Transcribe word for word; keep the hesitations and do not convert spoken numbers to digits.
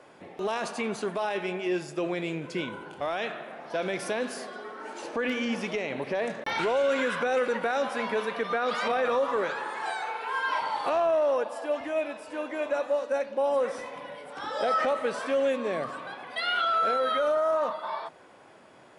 The last team surviving is the winning team, all right? Does that make sense? It's a pretty easy game, okay? Rolling is better than bouncing because it can bounce right over it. Oh, it's still good, it's still good. That ball, that ball is, that cup is still in there. There we go.